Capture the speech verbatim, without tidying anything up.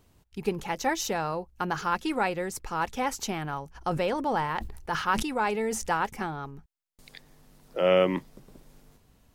You can catch our show on the Hockey Writers podcast channel, available at the hockey writers dot com. Um,